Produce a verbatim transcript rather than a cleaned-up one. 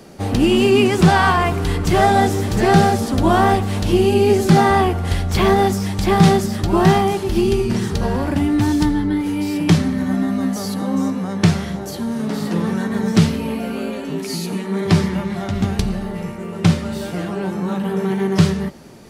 He's like, tell us, tell us what he's like. Tell us, tell us what he.